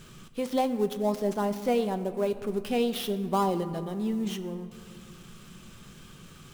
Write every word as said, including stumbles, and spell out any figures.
His language was, as I say, under great provocation, violent and unusual.